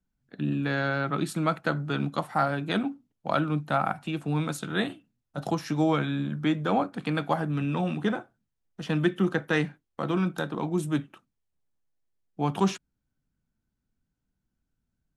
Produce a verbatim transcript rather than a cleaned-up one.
ال- رئيس المكتب المكافحة جاله وقال له انت هتيجي في مهمة سرية، هتخش جوه البيت دوت اكنك واحد منهم وكده، عشان بنته كانت تايهة، فهتقول له انت هتبقى جوز بنته وهتخش.